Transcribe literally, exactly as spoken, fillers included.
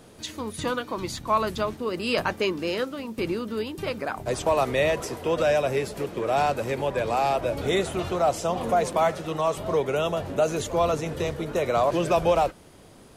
Funciona como escola de autoria, atendendo em período integral. A Escola Médici, toda ela reestruturada, remodelada, reestruturação que faz parte do nosso programa das escolas em tempo integral. Os laboratórios